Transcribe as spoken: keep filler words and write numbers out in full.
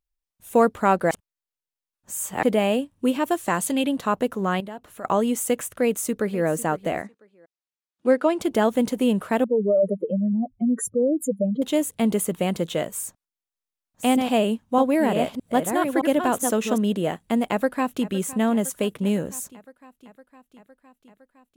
For progress. Today, we have a fascinating topic lined up for all you sixth grade superheroes out there. We're going to delve into the incredible world of the internet and explore its advantages and disadvantages. And hey, while we're at it, let's not forget about social media and the ever-crafty beast known as fake news.